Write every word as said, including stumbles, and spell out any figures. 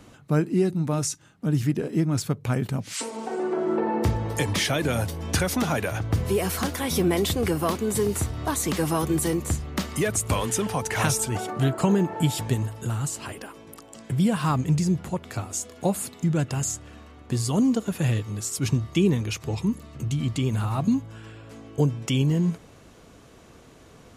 weil irgendwas, weil ich wieder irgendwas verpeilt habe. Entscheider treffen Heider. Wie erfolgreiche Menschen geworden sind, was sie geworden sind. Jetzt bei uns im Podcast. Herzlich willkommen, ich bin Lars Heider. Wir haben in diesem Podcast oft über das besondere Verhältnis zwischen denen gesprochen, die Ideen haben und denen,